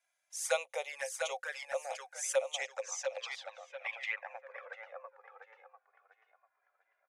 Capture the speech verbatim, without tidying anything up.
ꯁꯪꯀꯔꯤꯅ ꯆꯧꯀꯔꯤ ꯑꯃ ꯁꯝꯆꯦꯠ ꯑꯃ ꯅꯤꯡꯖꯦꯠ ꯑꯃ